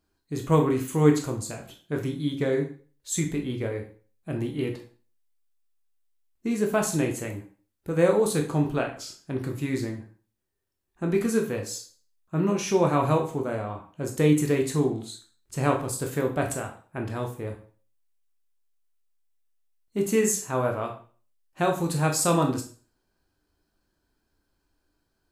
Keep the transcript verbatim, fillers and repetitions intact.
is probably Freud's concept of the ego, superego, and the id. These are fascinating, but they are also complex and confusing. And because of this, I'm not sure how helpful they are as day-to-day tools to help us to feel better and healthier. It is, however, helpful to have some understanding